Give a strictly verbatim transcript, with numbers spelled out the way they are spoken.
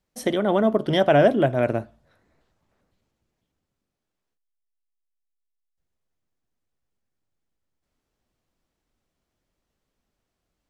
sería una buena oportunidad para verlas, la verdad.